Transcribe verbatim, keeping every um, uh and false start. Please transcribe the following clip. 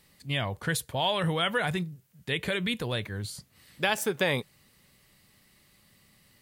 you know, Chris Paul or whoever, I think they could have beat the Lakers. That's the thing.